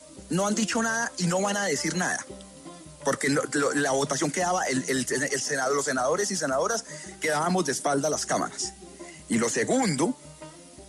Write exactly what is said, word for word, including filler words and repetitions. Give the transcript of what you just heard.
no han dicho nada y no van a decir nada. Porque lo, lo, la votación quedaba, el, el, el senado, los senadores y senadoras quedábamos de espalda a las cámaras. Y lo segundo